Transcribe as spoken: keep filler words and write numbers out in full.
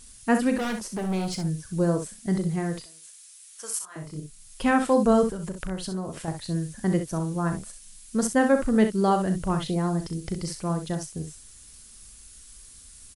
As regards donations, wills, and inheritance, society, careful both of the personal affections and its own rights, must never permit love and partiality to destroy justice.